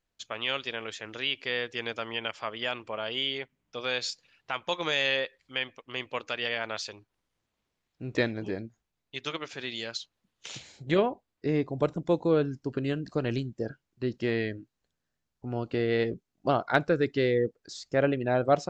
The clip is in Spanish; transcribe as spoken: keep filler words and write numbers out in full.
español, tiene a Luis Enrique, tiene también a Fabián por ahí. Entonces, tampoco me, me, imp- me importaría que ganasen. Entiendo, ¿Tú? entiendo. ¿Y tú qué preferirías? Yo eh, comparto un poco el- tu opinión con el Inter, de que como que, bueno, antes de que s- quedara eliminada el Barça,